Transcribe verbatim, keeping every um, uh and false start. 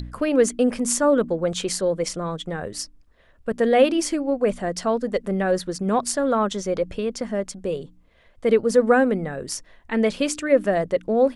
Queen was inconsolable when she saw this large nose, but the ladies who were with her told her that the nose was not so large as it appeared to her to be, that it was a Roman nose, and that history averred that all